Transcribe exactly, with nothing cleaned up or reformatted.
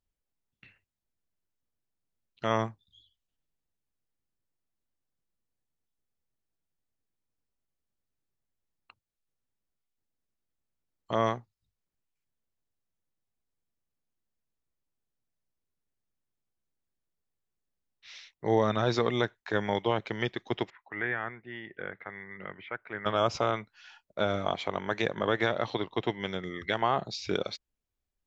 اه. اه. وانا عايز اقول لك موضوع كميه الكتب في الكليه عندي آه، كان بشكل ان انا مثلا آه، عشان لما اجي لما باجي اخد الكتب من الجامعه